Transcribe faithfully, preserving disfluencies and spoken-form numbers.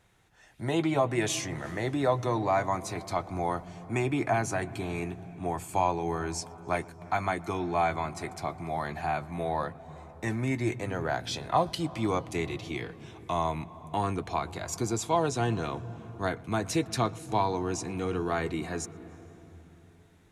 Maybe I'll be a streamer. Maybe I'll go live on TikTok more. Maybe as I gain more followers, like I might go live on TikTok more and have more immediate interaction. I'll keep you updated here um, on the podcast. Because as far as I know, right, my TikTok followers and notoriety has